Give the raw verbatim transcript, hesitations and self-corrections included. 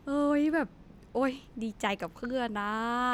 เอ้ยแบบโอ้ยดีใจกับเพื่อนนะ